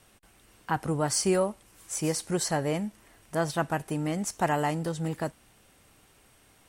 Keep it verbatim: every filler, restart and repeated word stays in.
Aprovació, si és procedent, dels repartiments per a l'any dos mil catorze.